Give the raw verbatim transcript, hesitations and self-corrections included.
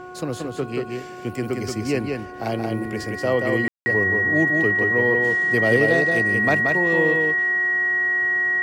Eso no es cierto que yo entiendo que si bien han presentado que por hurto y por robo de madera en el marco